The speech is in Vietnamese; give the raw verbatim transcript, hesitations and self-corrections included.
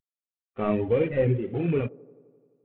Còn với em thì bốn mươi lăm